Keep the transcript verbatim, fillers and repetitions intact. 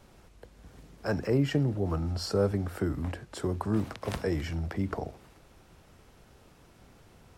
An Asian woman serving food to a group of Asian people.